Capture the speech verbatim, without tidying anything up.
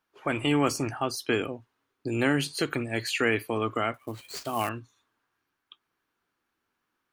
When he was in hospital, the nurse took an X-ray photograph of his arm.